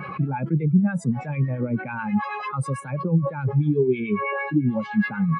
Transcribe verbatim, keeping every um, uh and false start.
มีหลายประเด็นที่น่าสนใจในรายการข่าวสดสายตรงจาก วี โอ เอ กรุงวอชิงตัน